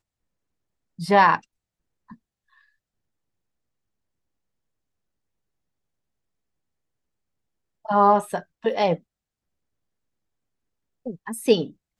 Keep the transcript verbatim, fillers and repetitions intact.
Já. Nossa, é, assim.